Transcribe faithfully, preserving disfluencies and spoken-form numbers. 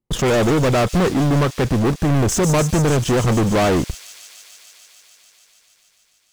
ශ්‍රේයාවේ වඩාත්ම ඉල්ලුමක් ඇති වෘත්තීන් ලෙස මධ්‍යම රජය හඳුන්වයි.